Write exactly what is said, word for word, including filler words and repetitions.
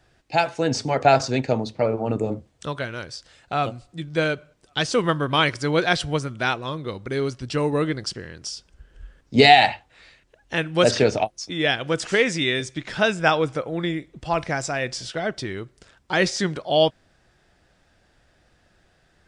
Pat Flynn's Smart Passive Income was probably one of them. Okay, nice. Um, yeah. The I still remember mine because it was, actually wasn't that long ago, but it was the Joe Rogan Experience. Yeah. And what's, that show's awesome. Yeah, what's crazy is because that was the only podcast I had subscribed to, I assumed all